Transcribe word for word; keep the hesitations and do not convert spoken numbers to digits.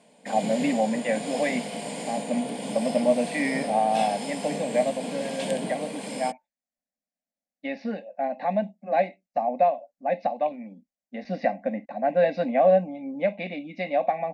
考能力，我们也是会啊怎么怎么怎么的去啊面对这种这样的东西这样的事情啊，也是啊他们来找到来找到你，也是想跟你谈谈这件事，你要你你要给点意见，你要帮忙。